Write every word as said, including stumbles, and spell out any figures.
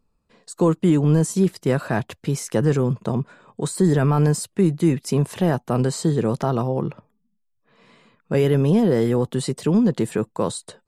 Skorpionens giftiga stjärt piskade runt dem och syramannen spydde ut sin frätande syra åt alla håll. Vad är det med dig? Åt du citroner till frukost?